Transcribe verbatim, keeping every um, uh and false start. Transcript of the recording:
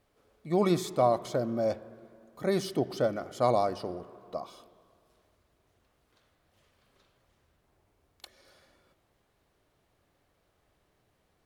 julistaaksemme Kristuksen salaisuutta.